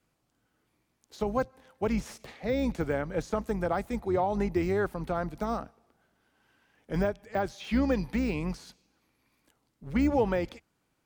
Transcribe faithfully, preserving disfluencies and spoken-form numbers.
So what, what he's saying to them is something that I think we all need to hear from time to time. And that as human beings, we will make